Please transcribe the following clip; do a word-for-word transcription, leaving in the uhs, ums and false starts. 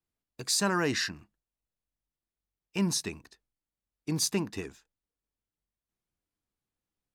acceleration, instinct, instinctive.